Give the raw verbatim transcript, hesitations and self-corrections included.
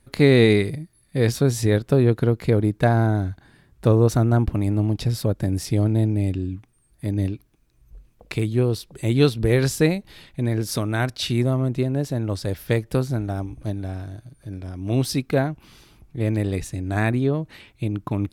Que eso es cierto. Yo creo que ahorita todos andan poniendo mucha su atención en el, en el que ellos, ellos verse, en el sonar chido, ¿me entiendes? En los efectos, en la, en la, en la música, en el escenario, en con